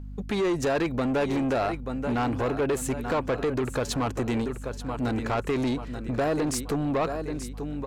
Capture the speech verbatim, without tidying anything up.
U P I ಜಾರಿಗೆ ಬಂದಾಗ್ಲಿಂದ ನಾನು ಹೊರಗಡೆ ಸಿಕ್ಕಾಪಟ್ಟೆ ದುಡ್ಡು ಖರ್ಚು ಮಾಡ್ತಿದ್ದೀನಿ. ನನ್ನ ಖಾತೆಯಲ್ಲಿ ಬ್ಯಾಲೆನ್ಸ್ ತುಂಬಾ ತುಂಬಾ